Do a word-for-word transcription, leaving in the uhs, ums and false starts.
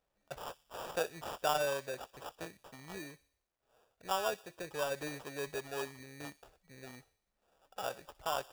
style that's specific to you. And I like to think that I do is a little bit more unique to me. Uh, this podcast